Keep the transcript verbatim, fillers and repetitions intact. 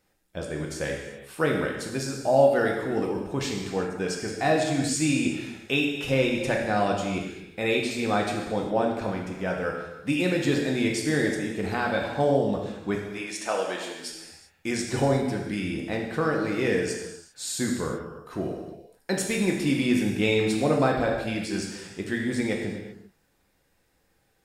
as they would say, frame rate. So this is all very cool that we're pushing towards this, because as you see eight K technology and H D M I two point one coming together, the images and the experience that you can have at home with these televisions is going to be, and currently is, super cool. And speaking of T Vs and games, one of my pet peeves is if you're using a